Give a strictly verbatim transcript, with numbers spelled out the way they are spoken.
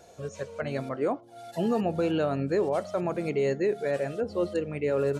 வந்து செட் பண்ணிக்க முடியும். உங்கள் மொபைலில் வந்து வாட்ஸ்அப் மட்டும் கிடையாது, வேறு எந்த சோசியல் மீடியாவில்